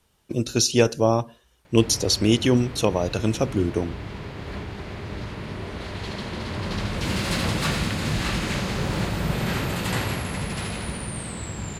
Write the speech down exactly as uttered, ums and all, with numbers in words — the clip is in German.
interessiert war, nutzt das Medium zur weiteren Verblödung.